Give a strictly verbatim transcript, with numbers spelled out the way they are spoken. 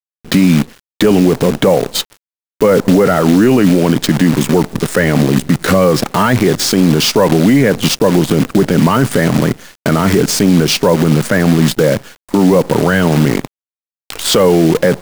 D, dealing with adults. But what I really wanted to do was work with the families because I had seen the struggle. We had the struggles in, within my family, and I had seen the struggle in the families that grew up around me. So at